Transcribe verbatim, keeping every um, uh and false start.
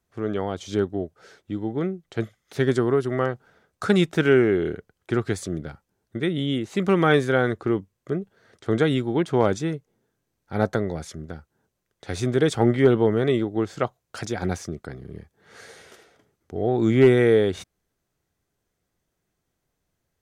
부른 영화 주제곡. 이 곡은 전 세계적으로 정말 큰 히트를 기록했습니다. 근데 이 심플 마인즈라는 그룹은 정작 이 곡을 좋아하지 않았던 것 같습니다. 자신들의 정규 앨범에는 이 곡을 수락하지 않았으니까요. 뭐 의외의